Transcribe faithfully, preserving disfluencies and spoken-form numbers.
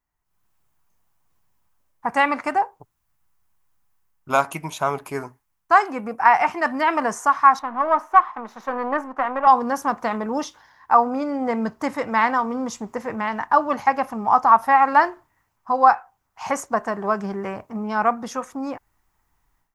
هتعمل كده؟ لا اكيد مش هعمل كده. طيب يبقى احنا بنعمل الصح عشان هو الصح، مش عشان الناس بتعمله او الناس ما بتعملوش، او مين متفق معانا او مين مش متفق معانا. اول حاجة في المقاطعة فعلا هو حسبة لوجه الله، ان يا رب شوفني